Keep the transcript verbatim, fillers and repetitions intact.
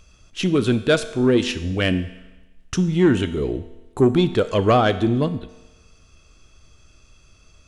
She was in desperation when, two years ago, Kobita arrived in London.